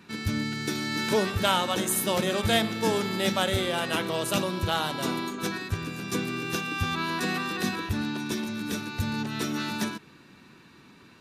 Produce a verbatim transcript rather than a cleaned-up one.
Contava le storie lo tempo, ne parea una cosa lontana.